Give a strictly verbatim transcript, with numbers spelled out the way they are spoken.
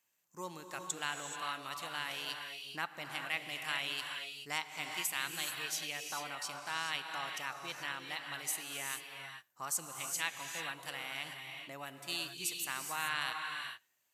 ร่วมมือกับจุฬาลงกรณ์มหาวิทยาลัยนับเป็นแห่งแรกในไทยและแห่งที่สามในเอเชียตะวันออกเฉียงใต้ต่อจากเวียดนามและมาเลเซียหอสมุดแห่งชาติของไต้หวันแถลงในวันที่ยี่สิบสามว่า